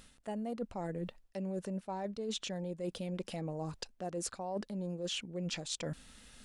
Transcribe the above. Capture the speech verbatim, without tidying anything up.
Then they departed, and within five days' journey they came to Camelot, that is called in English Winchester.